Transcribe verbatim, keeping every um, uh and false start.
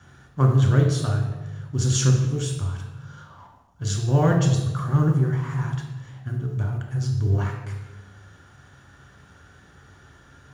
On his right side was a circular spot, as large as the crown of your hat and about as black.